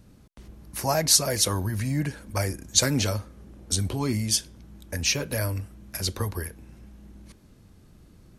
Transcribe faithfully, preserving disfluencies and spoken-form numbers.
Flagged sites are reviewed by Zhengzha's employees and shut down as appropriate.